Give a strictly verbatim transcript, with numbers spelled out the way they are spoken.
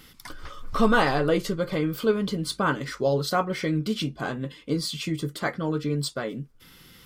Comer later became fluent in Spanish while establishing DigiPen Institute of Technology in Spain.